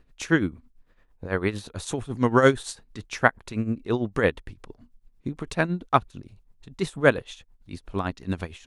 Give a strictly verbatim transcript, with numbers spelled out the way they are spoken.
True, there is a sort of morose, detracting, ill-bred people who pretend utterly to disrelish these polite innovations.